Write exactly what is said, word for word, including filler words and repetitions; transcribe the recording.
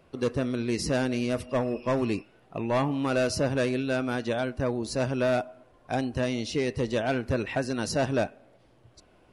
عقدة من لساني يفقه قولي. اللهم لا سهل إلا ما جعلته سهلا، أنت إن شئت جعلت الحزن سهلا.